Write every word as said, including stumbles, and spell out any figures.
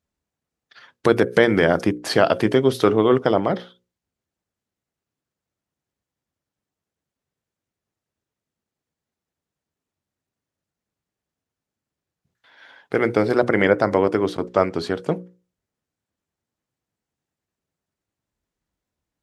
Pues depende, ¿a ti, si a, a ti te gustó el juego del calamar? Pero entonces la primera tampoco te gustó tanto, ¿cierto?